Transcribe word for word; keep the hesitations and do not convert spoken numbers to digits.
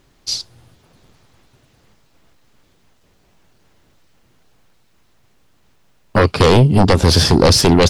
Ok, entonces es, es silvestre.